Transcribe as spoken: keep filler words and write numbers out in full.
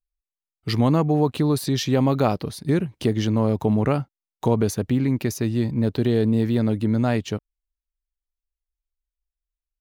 Žmona buvo kilusi iš Jamagatos ir, kiek žinojo Komura, Kobės apylinkėse ji neturėjo nė vieno giminaičio.